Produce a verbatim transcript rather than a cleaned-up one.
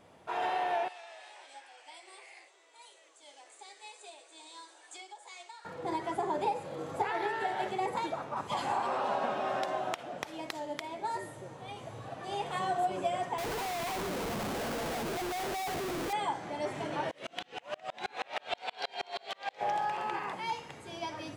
田中沙穂です。さあ、ルンって呼んでください。ありがとうございます。はい、ニーハオボイジャータイム。よろしくお願いします。はい、中学いち